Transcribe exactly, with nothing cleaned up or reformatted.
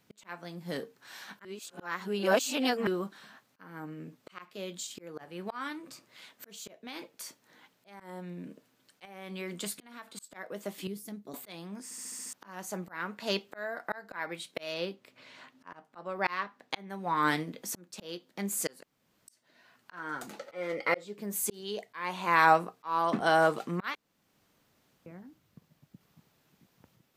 traveling hoop. Um, package your levy wand for shipment. Um, and you're just going to have to start with a few simple things. Uh, some brown paper or garbage bag, uh, bubble wrap and the wand, some tape and scissors. Um, and as you can see, I have all of my here.